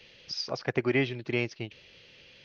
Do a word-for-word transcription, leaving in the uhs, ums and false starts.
as categorias de nutrientes que a gente